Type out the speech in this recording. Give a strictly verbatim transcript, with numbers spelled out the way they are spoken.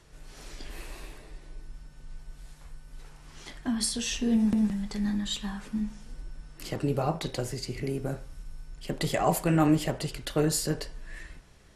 Aber es ist so schön, wenn wir miteinander schlafen. Ich habe nie behauptet, dass ich dich liebe. Ich habe dich aufgenommen, ich habe dich getröstet.